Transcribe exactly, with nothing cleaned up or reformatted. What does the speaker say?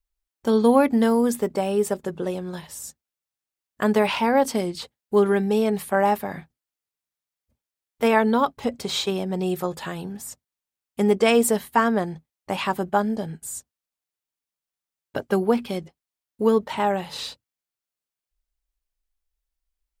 The Lord knows the days of the blameless, and their heritage will remain forever. They are not put to shame in evil times. In the days of famine they have abundance. But the wicked will perish.